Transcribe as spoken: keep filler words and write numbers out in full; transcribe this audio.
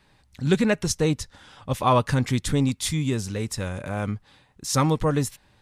Looking at the state of our country twenty-two years later, um, some will probably